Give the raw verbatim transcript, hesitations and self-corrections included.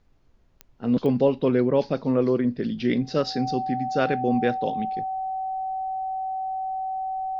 Hanno sconvolto l'Europa con la loro intelligenza senza utilizzare bombe atomiche.